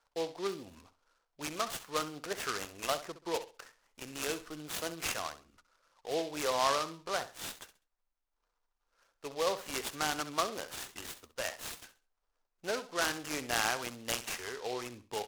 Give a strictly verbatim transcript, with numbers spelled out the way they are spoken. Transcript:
or groom. We must run glittering like a brook in the open sunshine, or we are unblessed. The wealthiest man among us is the best. No grandeur now in nature or in book